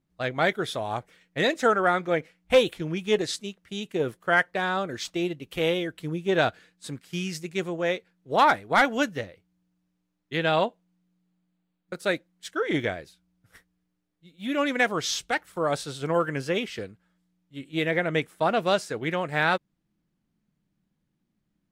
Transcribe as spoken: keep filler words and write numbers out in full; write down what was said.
like Microsoft, and then turn around going, hey, can we get a sneak peek of Crackdown or State of Decay, or can we get a, some keys to give away? Why? Why would they? You know? It's like, screw you guys. You don't even have respect for us as an organization. You're not going to make fun of us that we don't have